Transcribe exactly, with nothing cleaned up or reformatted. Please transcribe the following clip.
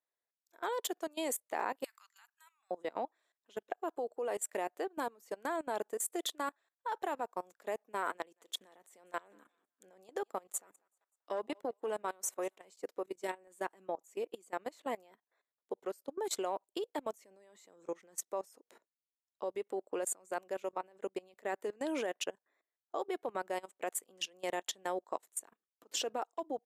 Ale czy to nie jest tak, jak od lat nam mówią, że prawa półkula jest kreatywna, emocjonalna, artystyczna, a prawa konkretna, analityczna, racjonalna? No nie do końca. Obie półkule mają swoje części odpowiedzialne za emocje i za myślenie. Po prostu myślą i emocjonują się w różny sposób. Obie półkule są zaangażowane w robienie kreatywnych rzeczy. Obie pomagają w pracy inżyniera czy naukowca. Potrzeba obu